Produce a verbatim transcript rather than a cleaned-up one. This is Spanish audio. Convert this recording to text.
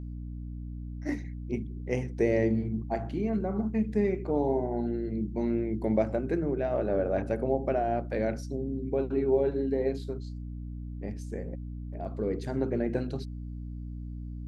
Y este, aquí andamos este, con, con, con bastante nublado, la verdad. Está como para pegarse un voleibol de esos, este, aprovechando que no hay tantos